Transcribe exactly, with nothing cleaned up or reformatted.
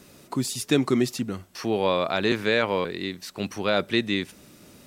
écosystème comestible. Pour euh, aller vers euh, ce qu'on pourrait appeler des